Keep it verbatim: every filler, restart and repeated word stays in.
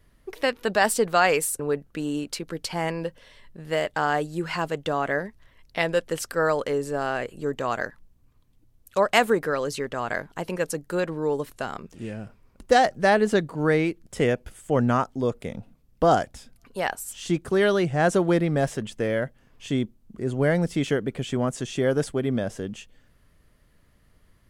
I think that the best advice would be to pretend that uh, you have a daughter and that this girl is uh, your daughter. Or every girl is your daughter. I think that's a good rule of thumb. Yeah. That That is a great tip for not looking. But yes, she clearly has a witty message there. She is wearing the T-shirt because she wants to share this witty message.